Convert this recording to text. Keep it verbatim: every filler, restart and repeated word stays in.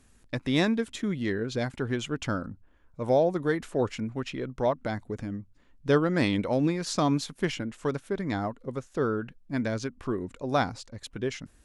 At the end of two years after his return, of all the great fortune which he had brought back with him, there remained only a sum sufficient for the fitting out of a third and, as it proved, a last expedition.